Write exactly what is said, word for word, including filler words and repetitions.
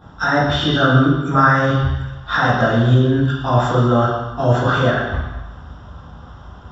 I put my head in over the over here.